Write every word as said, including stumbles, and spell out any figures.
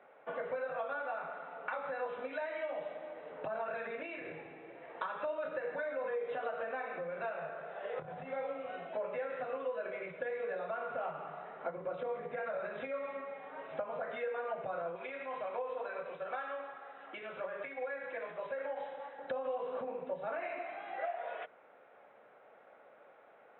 que fue derramada hace dos mil años para redimir a todo este pueblo de Chalatenango, ¿verdad? Reciba un cordial saludo del Ministerio de Alabanza, Agrupación Cristiana Redención. Estamos aquí, hermanos, para unirnos al gozo de nuestros hermanos, y nuestro objetivo es que nos gocemos todos juntos. Amén.